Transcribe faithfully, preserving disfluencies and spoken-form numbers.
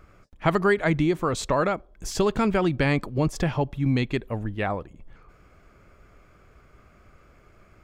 Have a great idea for a startup? Silicon Valley Bank wants to help you make it a reality.